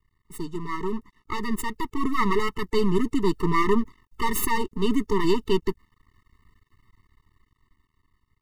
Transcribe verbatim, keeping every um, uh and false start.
செய்யுமாறும் அதன் சட்டப்பூர்வ அமலாக்கத்தை நிறுத்தி வைக்குமாறும் கர்சாய் நீதித்துறையை கேட்டு